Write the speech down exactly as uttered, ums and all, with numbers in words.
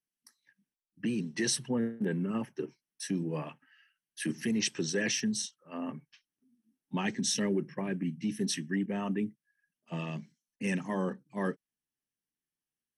be disciplined enough to to uh, to finish possessions. Um, my concern would probably be defensive rebounding, uh, and our our